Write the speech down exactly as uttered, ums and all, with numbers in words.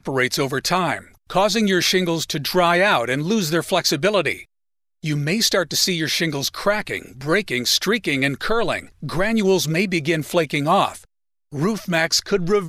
evaporates over time, causing your shingles to dry out and lose their flexibility. You may start to see your shingles cracking, breaking, streaking, and curling. Granules may begin flaking off. RoofMax could reverse